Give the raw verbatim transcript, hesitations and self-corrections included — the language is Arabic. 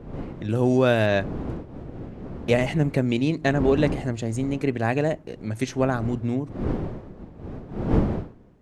اللي هو يعني احنا مكملين، انا بقول لك احنا مش عايزين نجري بالعجله، مفيش ولا عمود نور.